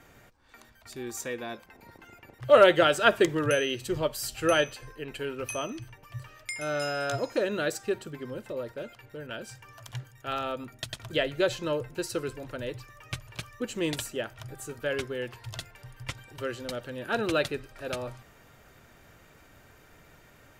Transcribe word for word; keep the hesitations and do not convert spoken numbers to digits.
to say that. Alright guys, I think we're ready to hop straight into the fun. Uh, okay, nice kit to begin with, I like that. Very nice. Um, yeah, you guys should know this server is one point eight, which means, yeah, it's a very weird version in my opinion. I don't like it at all.